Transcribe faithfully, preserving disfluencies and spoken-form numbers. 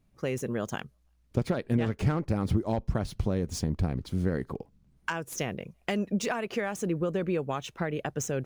plays in real time. That's right. And yeah. there's a countdown, so we all press play at the same time. It's very cool. Outstanding. And out of curiosity, will there be a watch party episode